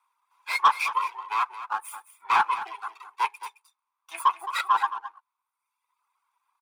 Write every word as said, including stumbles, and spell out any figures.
Schwachstellen werden als Wärmebildung entdeckt, die von Hubschraubern